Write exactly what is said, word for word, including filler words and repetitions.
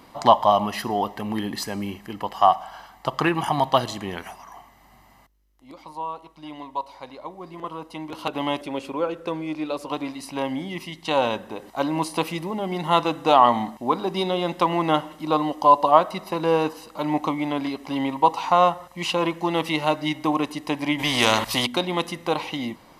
أطلق مشروع التمويل الإسلامي في البطحاء. تقرير محمد طاهر جبريل الحوار. يحظى إقليم البطحاء لأول مرة بخدمات مشروع التمويل الأصغر الإسلامي في تشاد. المستفيدون من هذا الدعم والذين ينتمون إلى المقاطعات الثلاث المكونة لإقليم البطحاء يشاركون في هذه الدورة التدريبية. في كلمة الترحيب